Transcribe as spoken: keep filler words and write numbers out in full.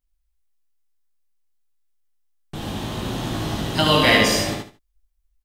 Hello guys,